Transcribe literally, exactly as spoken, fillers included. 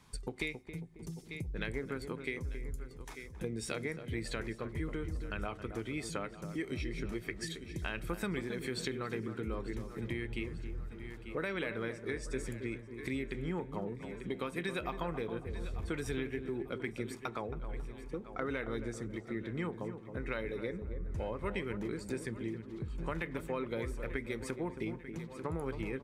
Okay. Okay. Okay. Then again press OK. Then this again restart your computer, and after the restart your issue should be fixed. And for some reason if you're still not able to log in into your game, what I will advise is just simply create a new account, because it is an account error, so it is related to Epic Games account. So I will advise just simply create a new account and try it again. Or what you can do is just simply contact the Fall Guys Epic Games support team from over here.